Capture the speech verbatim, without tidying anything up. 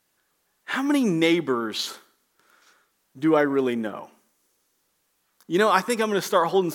how many neighbors do I really know? You know, I think I'm going to start holding